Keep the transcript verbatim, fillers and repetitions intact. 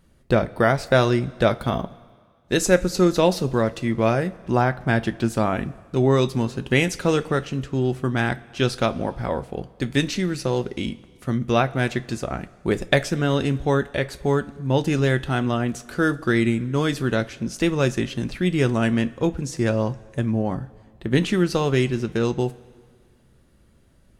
dot grass valley dot com. This episode is also brought to you by Blackmagic Design. The world's most advanced color correction tool for Mac just got more powerful. DaVinci Resolve eight from Blackmagic Design. With X M L import, export, multi-layer timelines, curve grading, noise reduction, stabilization, three D alignment, OpenCL, and more. DaVinci Resolve eight is available